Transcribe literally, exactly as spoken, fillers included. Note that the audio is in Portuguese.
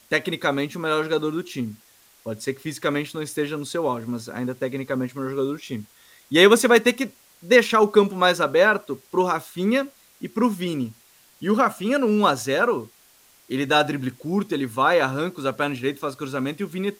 tecnicamente o melhor jogador do time. Pode ser que fisicamente não esteja no seu auge, mas ainda tecnicamente o melhor jogador do time. E aí você vai ter que deixar o campo mais aberto pro Rafinha e pro Vini. E o Rafinha no um a zero, ele dá drible curto, ele vai, arranca, usa a perna direita, faz cruzamento, e o Vini